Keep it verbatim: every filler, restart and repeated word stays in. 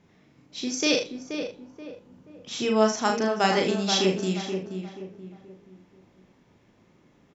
She said she was heartened by the initiative